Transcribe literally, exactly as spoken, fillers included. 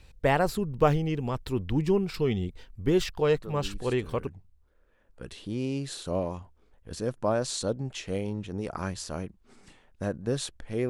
Parachute বাহিনীর মাত্র দুজন সৈনিক বেশ কয়েক মাস পরে ঘটনা। But he saw, as if by a sudden change in the eyesight, that this pale